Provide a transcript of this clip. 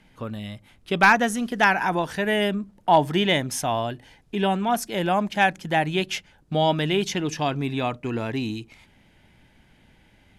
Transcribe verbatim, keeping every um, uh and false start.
کنه که بعد از اینکه در اواخر آوریل امسال ایلان ماسک اعلام کرد که در یک معامله چهل و چهار میلیارد دلاری